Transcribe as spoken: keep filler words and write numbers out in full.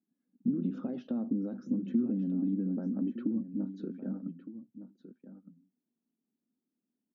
Nur die Freistaaten Sachsen und Thüringen blieben beim Abitur nach zwölf Jahren.